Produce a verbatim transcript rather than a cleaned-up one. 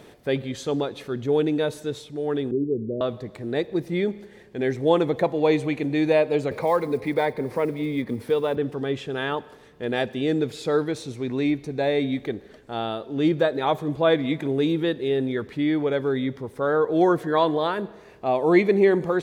Thank you so much for joining us this morning. We would love to connect with you. And there's one of a couple ways we can do that. There's a card in the pew back in front of you. You can fill that information out. And at the end of service, as we leave today, you can uh, leave that in the offering plate, or you can leave it in your pew, whatever you prefer. Or if you're online, uh, or even here in person,